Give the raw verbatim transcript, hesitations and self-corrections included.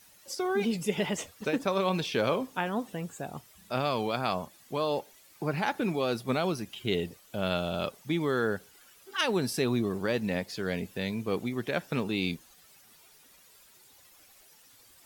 story? You did. Did I tell it on the show? I don't think so. Oh, wow. Well, what happened was when I was a kid, uh, we were, I wouldn't say we were rednecks or anything, but we were definitely